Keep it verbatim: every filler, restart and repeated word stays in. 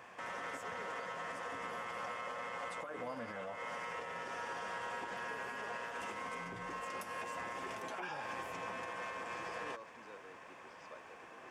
It's quite warm in here though.